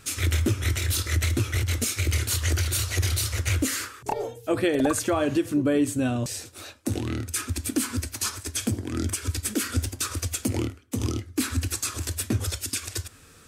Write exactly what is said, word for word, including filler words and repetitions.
Okay, let's try a different bass now.